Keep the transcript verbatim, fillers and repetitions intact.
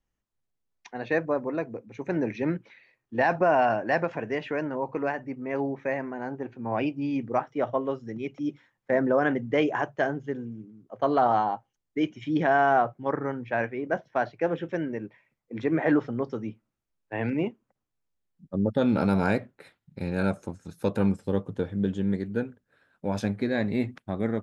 انا شايف بقول لك، بشوف ان الجيم لعبه لعبه فرديه شويه، ان هو كل واحد دي دماغه، فاهم؟ انا انزل في مواعيدي براحتي، اخلص دنيتي، فاهم؟ لو انا متضايق حتى انزل اطلع ضيقتي فيها، اتمرن، مش عارف ايه. بس فعشان كده بشوف ان ال- الجيم حلو في النقطه دي، فاهمني؟ عامة أنا معاك، يعني أنا في في فترة من الفترات كنت بحب الجيم جدا، وعشان كده يعني إيه هجرب